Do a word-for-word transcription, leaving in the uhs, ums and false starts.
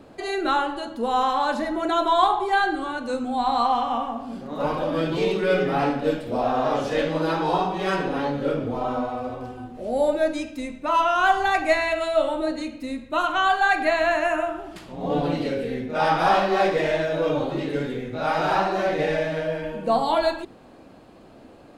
Du mal de toi, j'ai mon amant bien loin de moi. Quand on me dit le mal de toi, j'ai mon amant bien loin de moi. On me dit que tu pars à la guerre, on me dit que tu pars à la guerre. On me dit que tu pars à la guerre, on me dit que tu pars à la guerre. Dans le